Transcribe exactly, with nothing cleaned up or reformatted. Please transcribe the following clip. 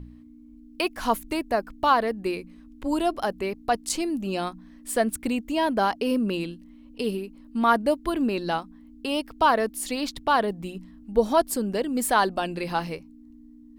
ਇੱਕ ਹਫ਼ਤੇ ਤੱਕ ਭਾਰਤ ਦੇ ਪੂਰਬ ਅਤੇ ਪੱਛਮ ਦੀਆਂ ਸੰਸਕ੍ਰਿਤੀਆਂ ਦਾ ਇਹ ਮੇਲ, ਇਹ ਮਾਧਵਪੁਰ ਮੇਲਾ, ਏਕ ਭਾਰਤ ਸ਼੍ਰੇਸ਼ਠ ਭਾਰਤ ਦੀ ਬਹੁਤ ਸੁੰਦਰ ਮਿਸਾਲ ਬਣ ਰਿਹਾ ਹੈ।